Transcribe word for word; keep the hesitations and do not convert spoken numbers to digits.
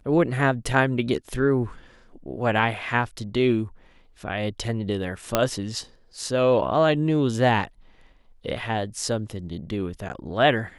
I wouldn't have time to get through what I have to do if I attended to their fusses. So all I knew was that it had something to do with that letter.